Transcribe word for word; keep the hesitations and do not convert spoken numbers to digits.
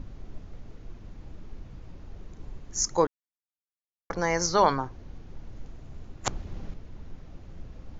Сколько зона.